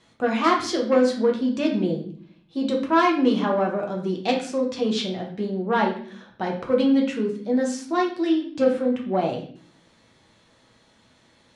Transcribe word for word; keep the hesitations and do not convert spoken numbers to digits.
Perhaps it was what he did mean. He deprived me, however, of the exultation of being right by putting the truth in a slightly different way.